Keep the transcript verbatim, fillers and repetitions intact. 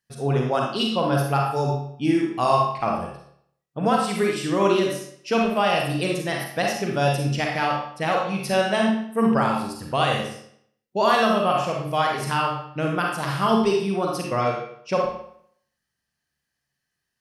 all-in-one e-commerce platform, you are covered. And once you've reached your audience, Shopify has the internet's best converting checkout to help you turn them from browsers to buyers. What I love about Shopify is how, no matter how big you want to grow, Shop